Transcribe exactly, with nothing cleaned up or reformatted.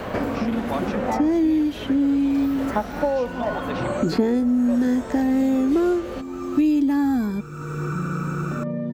작고 जन्म कर्म विलाप